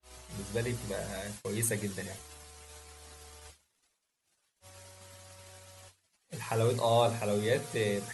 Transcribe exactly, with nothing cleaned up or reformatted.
بالنسبه لي بتبقى كويسه جدا يعني. الحلويات اه الحلويات